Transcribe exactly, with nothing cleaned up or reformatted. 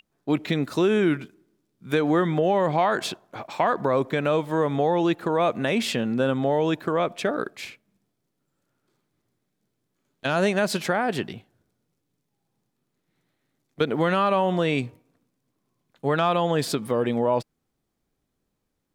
would conclude that we're more heart, heartbroken over a morally corrupt nation than a morally corrupt church. And I think that's a tragedy. But we're not only we're not only subverting, we're also